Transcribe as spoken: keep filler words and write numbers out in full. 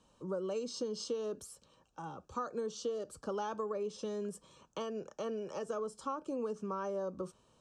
relationships, uh, partnerships, collaborations. And, and as I was talking with Maya before,